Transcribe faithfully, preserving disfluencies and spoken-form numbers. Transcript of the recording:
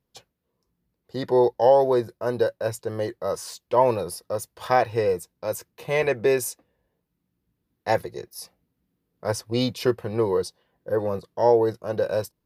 People always underestimate us stoners, us potheads, us cannabis advocates, us weed entrepreneurs. Everyone's always underestimating.